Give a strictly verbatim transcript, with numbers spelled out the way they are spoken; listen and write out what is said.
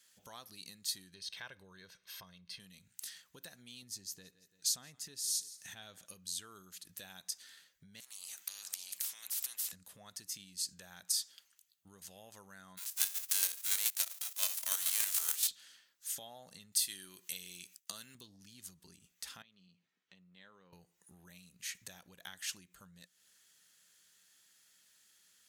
broadly into this category of fine-tuning. What that means is that scientists have observed that many of the constants and quantities that revolve around the, the makeup of our universe fall into a unbelievably tiny and narrow range that would actually permit